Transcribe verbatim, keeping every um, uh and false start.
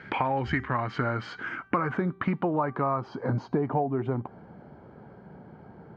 policy process, but I think people like us and stakeholders and